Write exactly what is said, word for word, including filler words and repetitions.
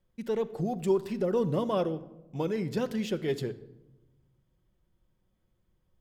એ તરફ ખૂબ જોરથી દડો ન મારો. મને ઈજા થઈ શકે છે.